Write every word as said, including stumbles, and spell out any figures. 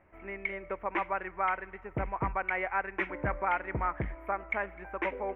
nini ndo fama vari vari ndichizama amba naye ari ndimwita bharima sometimes ndisoko